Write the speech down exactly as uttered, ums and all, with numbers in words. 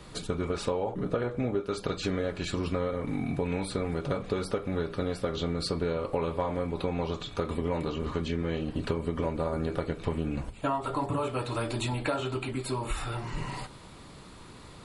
wtedy wesoło. Mówię, tak jak mówię, też tracimy jakieś różne bonusy. Mówię, to, to jest tak, mówię, to nie jest tak, że my sobie olewamy, bo to może tak wygląda, że wychodzimy i, i to wygląda nie tak, jak powinno. Ja mam taką prośbę tutaj do dziennikarzy, do kibiców.